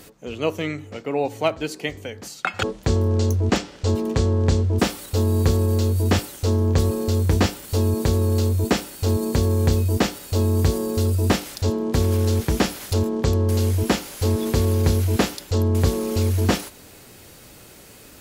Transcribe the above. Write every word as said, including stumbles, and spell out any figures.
There's nothing a good old flap disc can't fix.